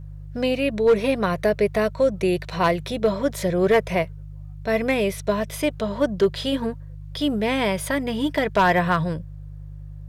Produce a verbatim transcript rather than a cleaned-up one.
मेरे बूढ़े माता पिता को देखभाल की बहुत ज़रूरत है, पर मैं इस बात से बहुत दुखी हूँ कि मैं ऐसा नहीं कर पा रहा हूँ।